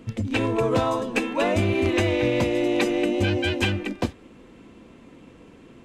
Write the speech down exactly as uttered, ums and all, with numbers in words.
You were only waiting.